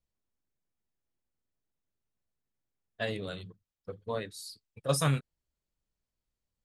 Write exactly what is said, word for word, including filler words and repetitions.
ايوه ايوه. طب كويس انت اصلا.